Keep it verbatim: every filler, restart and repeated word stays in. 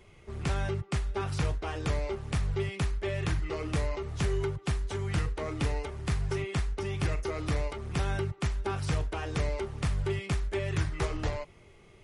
من پخش و بلا می بریم لالا جو جوی بالا تی تی گتالا من پخش و بلا می بریم لالا